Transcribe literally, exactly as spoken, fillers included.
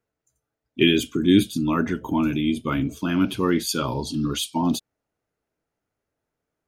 It is produced in larger quantities by inflammatory cells in response